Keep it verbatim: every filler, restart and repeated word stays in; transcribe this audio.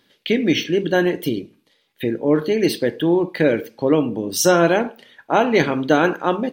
Kien mixli b'dan il-qtim. Fil-qorti l-Ispettur Kurt Colombo Zara qal li Hamdan ammet